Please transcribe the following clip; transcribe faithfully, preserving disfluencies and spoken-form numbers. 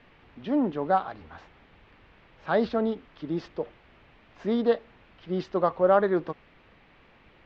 順序があります。最初にキリスト、次いでキリストが来られると